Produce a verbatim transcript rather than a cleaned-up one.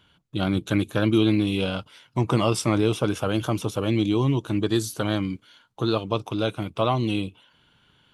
يعني كان الكلام بيقول ان ممكن ارسنال يوصل ل سبعين خمسة وسبعين مليون، وكان بيريز تمام. كل الاخبار كلها كانت طالعه ان